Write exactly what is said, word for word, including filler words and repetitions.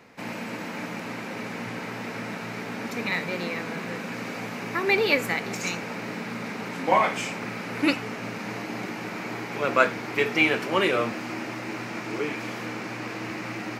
I'm taking a video of it. How many is that, you think? Watch. Well, about fifteen or twenty of them. Wait.